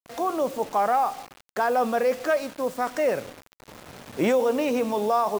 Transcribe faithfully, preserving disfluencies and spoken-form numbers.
kunu fuqara, kalau mereka itu fakir, yughnihimullahu